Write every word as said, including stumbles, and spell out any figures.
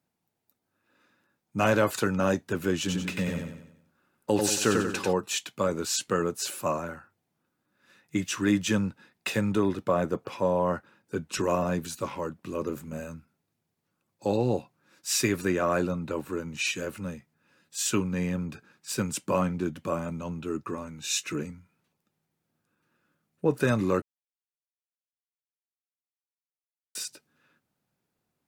Night after night the vision came, Ulster torched by the Spirit's fire, each region kindled by the power that drives the hard blood of men. All save the island of Rinshevni, so named since bounded by an underground stream. What then lurked